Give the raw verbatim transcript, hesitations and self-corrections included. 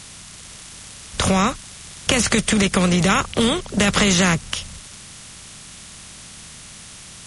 trois. Qu'est-ce que tous les candidats ont d'après Jacques?